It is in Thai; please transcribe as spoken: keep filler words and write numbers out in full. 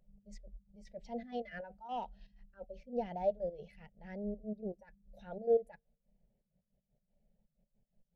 description ให้นะแล้วก็เอาไปขึ้นยาได้เลยค่ะด้านอยู่จากขวามือจาก